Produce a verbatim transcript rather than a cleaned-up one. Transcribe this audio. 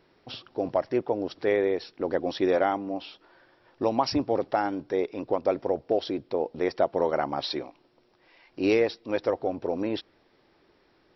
compartir con ustedes lo que consideramos lo más importante en cuanto al propósito de esta programación, y es nuestro compromiso